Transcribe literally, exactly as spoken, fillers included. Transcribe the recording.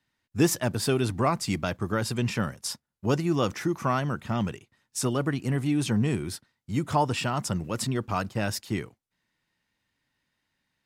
This episode is brought to you by Progressive Insurance. Whether you love true crime or comedy, celebrity interviews or news, you call the shots on what's in your podcast queue.